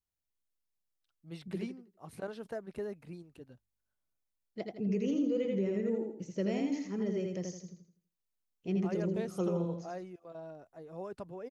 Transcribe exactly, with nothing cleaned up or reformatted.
مش جرين، اصل انا شفتها قبل كده جرين كده. لا، جرين دول اللي بيعملوا السبانخ عامله زي الباستو، يعني ايوه بيضربوهم في بيستو، الخلاط. ايوه ايوه. هو طب هو ايه